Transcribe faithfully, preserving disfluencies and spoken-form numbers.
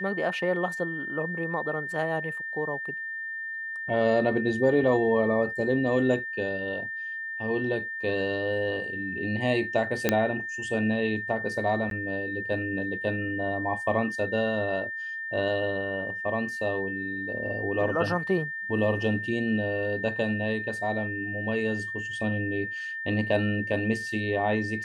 مجدي قفشه هي اللحظة اللي عمري ما أقدر أنساها يعني في الكورة وكده. آه، انا بالنسبه لي لو لو اتكلمنا اقول لك آه، هقول لك آه، النهائي بتاع كاس العالم، خصوصا النهائي بتاع كاس العالم آه، اللي كان اللي كان آه، مع فرنسا ده. آه، فرنسا وال- والارجنتين الأرجنتين. والارجنتين آه، ده كان نهائي كاس عالم مميز، خصوصا ان ان كان كان ميسي عايز يكسب